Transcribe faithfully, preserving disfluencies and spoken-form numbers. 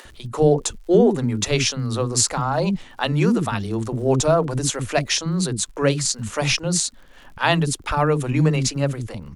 He caught all the mutations of the sky and knew the value of the water with its reflections, its grace and freshness, and its power of illuminating everything.